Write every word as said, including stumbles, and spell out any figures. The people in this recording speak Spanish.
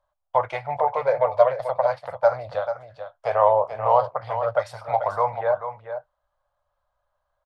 porque es un poco de, bueno, también fue para despertarme y ya, pero no es, por ejemplo, en países como Colombia,